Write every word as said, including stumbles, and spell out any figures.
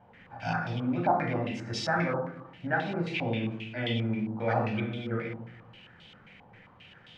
Uh, you wake up again, it's December, nothing has changed, and you go ahead and give me your